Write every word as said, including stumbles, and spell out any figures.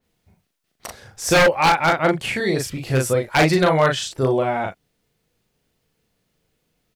So I, I I'm curious because like I did not watch the last.